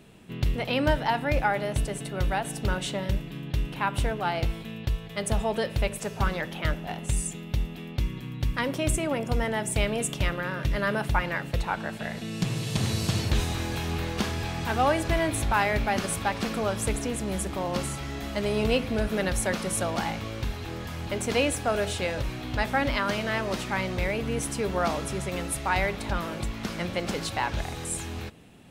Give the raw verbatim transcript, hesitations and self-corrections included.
The aim of every artist is to arrest motion, capture life, and to hold it fixed upon your canvas. I'm Casey Winkleman of Sammy's Camera, and I'm a fine art photographer. I've always been inspired by the spectacle of sixties musicals and the unique movement of Cirque du Soleil. In today's photo shoot, my friend Allie and I will try and marry these two worlds using inspired tones and vintage fabrics.